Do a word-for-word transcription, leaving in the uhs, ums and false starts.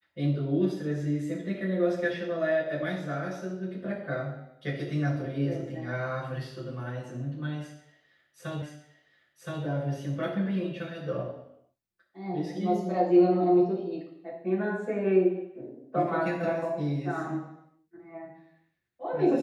indústrias, e sempre tem aquele negócio que a chuva lá é, é mais ácida do que pra cá. Que aqui tem natureza, tem Verdade. árvores e tudo mais, é muito mais sau- saudável, assim, o próprio ambiente ao redor. Por isso É, o nosso que Brasil é mu é muito rico. É pena ser um tomado pouquinho pela atrás. Isso. corrupção. É. Ô, Mas amigo,